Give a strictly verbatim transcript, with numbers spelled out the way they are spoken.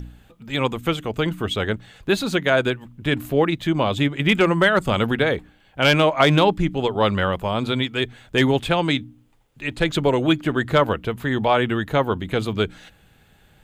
you know, the physical things for a second. This is a guy that did forty-two miles. He, he did a marathon every day. And I know I know people that run marathons, and he, they, they will tell me it takes about a week to recover, to, for your body to recover because of the